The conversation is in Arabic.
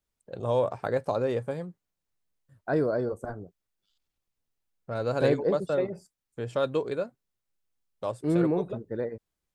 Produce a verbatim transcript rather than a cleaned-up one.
اللي هو حاجات عادية، فاهم؟ ايوه ايوه فاهمك. فده هلاقيهم طيب انت مثلا شايف. في شارع الدقي ده، في عاصمة سعر امم الجملة. ممكن تلاقي.